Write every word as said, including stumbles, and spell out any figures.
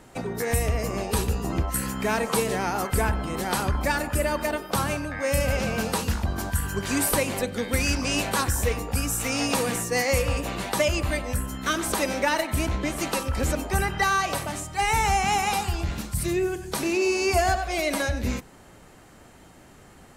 Gotta get out, gotta get out, gotta get out, gotta find a way. When you say degree me, I say D C, U S A. They've written, I'm spinning, gotta get busy getting, cause I'm gonna die if I stay. Suit me up in a new